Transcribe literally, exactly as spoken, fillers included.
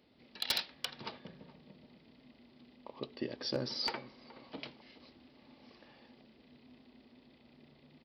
Clip the excess.